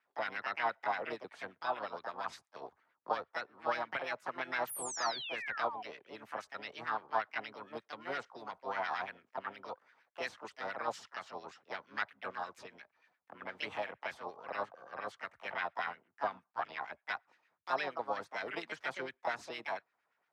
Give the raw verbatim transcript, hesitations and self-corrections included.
joka käyttää yrityksen palveluita vastuu. Voidaan periaatteessa mennä, jos puhutaan yhteistä kaupunki-infrasta, niin ihan vaikka niin kuin, nyt on myös kuuma puheenaihe, tämä niin kuin keskustojen roskasuus ja McDonaldsin tämmöinen viherpesu, ros, roskat kerätään kampanja, että paljonko voi sitä yritystä syyttää siitä, että